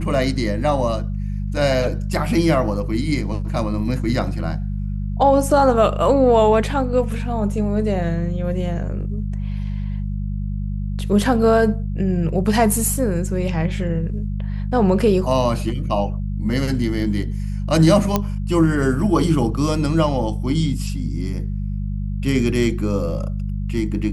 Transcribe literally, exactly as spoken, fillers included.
出来一点，让我再加深一下我的回忆，我看我能不能回想起来。哦，算了吧，我我唱歌不是很好听，我有点有点，我唱歌嗯我不太自信，所以还是，那我们可以哦，行，好，没问题，没问题。啊，你要说就是如果一首歌能让我回忆起这个这个这个这个。